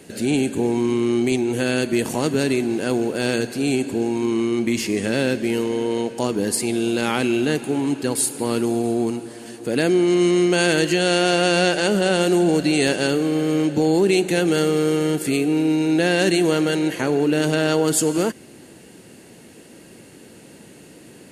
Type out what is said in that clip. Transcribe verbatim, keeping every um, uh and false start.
آتيكم منها بخبر أو آتيكم بشهاب قبس لعلكم تصطلون فلما جاءها نودي أن بورك من في النار ومن حولها وسبحانه